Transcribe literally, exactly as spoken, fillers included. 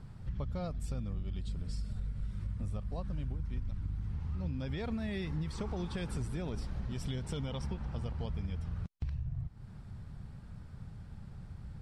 Пока цены увеличились. С зарплатами будет видно. Ну, наверное, не все получается сделать, если цены растут, а зарплаты нет.